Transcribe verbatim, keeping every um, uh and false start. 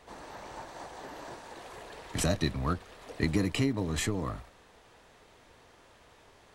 If that didn't work, they'd get a cable ashore.